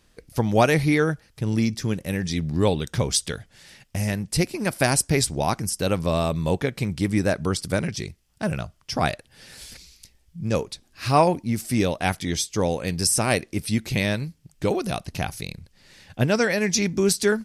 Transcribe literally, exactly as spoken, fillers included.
from what I hear, can lead to an energy roller coaster. And taking a fast-paced walk instead of a mocha can give you that burst of energy. I don't know. Try it. Note how you feel after your stroll and decide if you can go without the caffeine. Another energy booster